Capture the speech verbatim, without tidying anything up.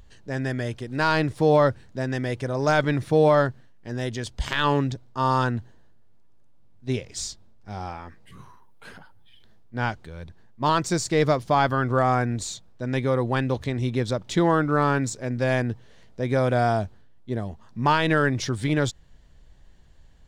then they make it nine four, then they make it eleven four, and they just pound on the ace. Uh, not good. Monsis gave up five earned runs. Then they go to Wendelken. He gives up two earned runs. And then they go to, you know, Minor and Trevino.